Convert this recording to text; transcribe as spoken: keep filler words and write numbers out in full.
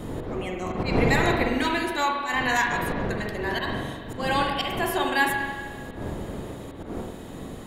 comiendo. Y primero lo que no me gustó para nada, absolutamente nada, fueron estas sombras